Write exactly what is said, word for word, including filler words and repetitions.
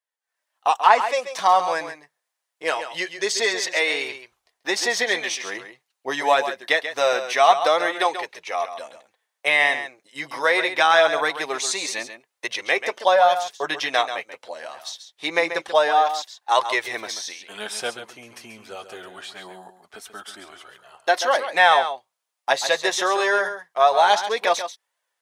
Uh, I, I think, think Tomlin, Tomlin, you know, you, you, this, this is a this is an industry where you either get the job done or you don't get the job done. And you grade a guy on the regular season. Did you make the playoffs or did you not make the playoffs? He made the playoffs. I'll give him a C. And there's seventeen teams out there that wish they were the Pittsburgh Steelers right now. That's right. Now, I said this earlier uh, last week. I'll,